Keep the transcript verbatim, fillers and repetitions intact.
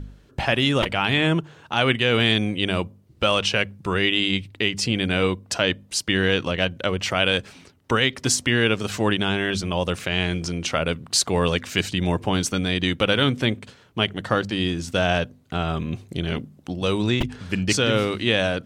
petty like I am, I would go in, you know, Belichick, Brady, eighteen and oh type spirit. Like I, I would try to break the spirit of the 49ers and all their fans and try to score like fifty more points than they do. But I don't think Mike McCarthy is that, um, you know, lowly. Vindictive. So, yeah,